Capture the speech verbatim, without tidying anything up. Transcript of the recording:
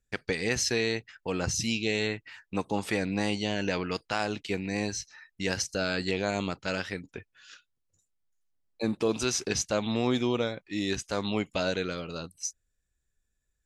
G P S o la sigue, no confía en ella, le habló tal, quién es, y hasta llega a matar a gente. Entonces está muy dura y está muy padre, la verdad.